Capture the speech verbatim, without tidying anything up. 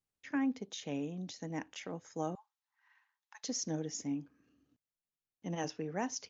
trying to change the natural flow, but just noticing. And as we rest